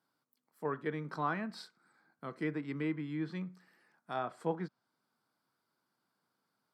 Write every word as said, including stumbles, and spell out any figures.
for getting clients, okay, that you may be using. Uh, focus